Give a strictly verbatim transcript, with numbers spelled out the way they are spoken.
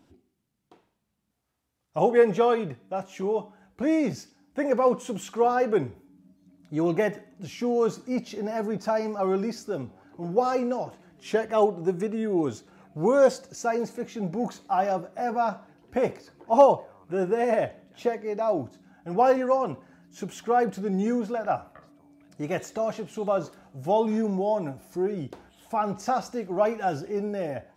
I hope you enjoyed that show. Please think about subscribing. You will get the shows each and every time I release them. And why not check out the videos? Worst science fiction books I have ever picked. Oh, they're there. Check it out. And while you're on, subscribe to the newsletter. You get Starship Sofa's Volume one free. Fantastic writers in there.